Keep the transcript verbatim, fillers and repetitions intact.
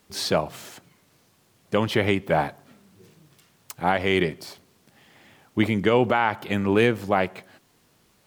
self. Don't you hate that? I hate it. We can go back and live like